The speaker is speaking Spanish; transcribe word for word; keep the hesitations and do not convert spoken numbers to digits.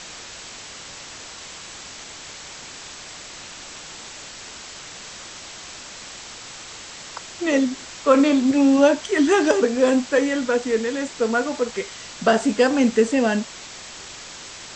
El- con el nudo aquí en la garganta y el vacío en el estómago, porque básicamente se van